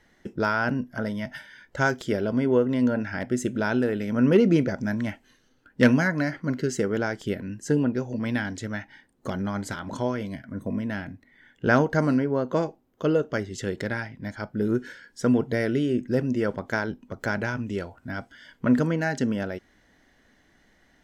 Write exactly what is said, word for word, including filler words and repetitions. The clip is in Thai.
สิบล้านอะไรเงี้ยถ้าเขียนแล้วไม่เวิร์กเนี่ยเงินหายไปสิบล้านเลยเลยมันไม่ได้มีแบบนั้นไงอย่างมากนะมันคือเสียเวลาเขียนซึ่งมันก็คงไม่นานใช่ไหมก่อนนอนสามข้อเองอ่ะมันคงไม่นานแล้วถ้ามันไม่เวิร์กก็ก็เลิกไปเฉยๆก็ได้นะครับหรือสมุดไดอารี่เล่มเดียวปากกาปากกาด้ามเดียวนะครับมันก็ไม่น่าจะมีอะไร